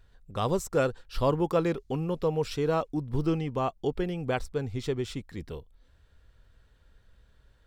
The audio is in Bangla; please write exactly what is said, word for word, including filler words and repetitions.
গাভাস্কার সর্বকালের অন্যতম সেরা উদ্বোধনী বা ওপেনিং ব্যাটসম্যান হিসেবে স্বীকৃত।